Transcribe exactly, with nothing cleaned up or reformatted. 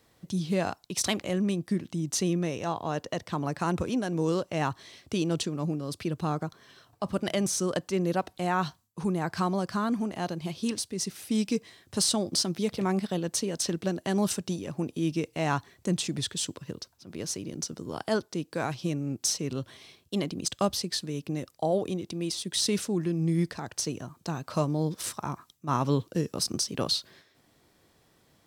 de her ekstremt almengyldige temaer, og at, at Kamala Khan på en eller anden måde er det enogtyvende århundredes Peter Parker. Og på den anden side, at det netop er, hun er Kamala Khan, hun er den her helt specifikke person, som virkelig mange kan relatere til, blandt andet fordi, at hun ikke er den typiske superhelt, som vi har set indtil videre. Alt det gør hende til en af de mest opsigtsvækkende og en af de mest succesfulde nye karakterer, der er kommet fra Marvel, øh, og sådan set også